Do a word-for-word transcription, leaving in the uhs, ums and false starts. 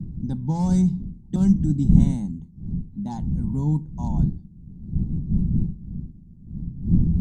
The boy turned to the hand that wrote all.